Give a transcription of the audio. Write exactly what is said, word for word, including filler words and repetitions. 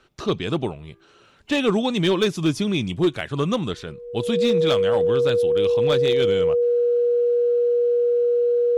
特别的不容易。这个如果你没有类似的经历，你不会感受到那么的深。我最近这两年，我不是在组这个横贯线乐队吗？